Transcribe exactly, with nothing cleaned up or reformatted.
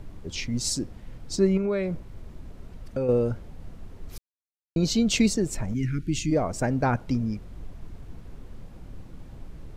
的趋势，是因为呃，明星趋势产业它必须要有三大定义。